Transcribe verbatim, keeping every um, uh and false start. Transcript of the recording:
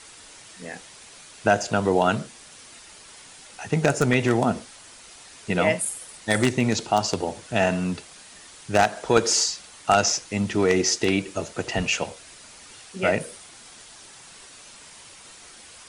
Yeah. That's number one. I think that's a major one. You know, yes. Everything is possible. And that puts us into a state of potential, yes. right?